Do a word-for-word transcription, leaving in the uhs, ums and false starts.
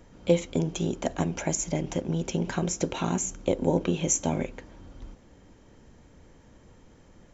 If indeed the unprecedented meeting comes to pass, it will be historic.